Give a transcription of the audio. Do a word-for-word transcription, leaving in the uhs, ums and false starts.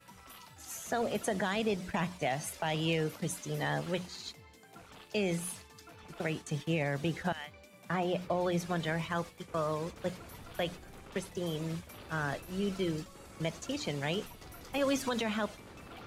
So it's a guided practice by you, Christina, which is great to hear, because I always wonder how people, like like Christine, uh, you do meditation, right? I always wonder how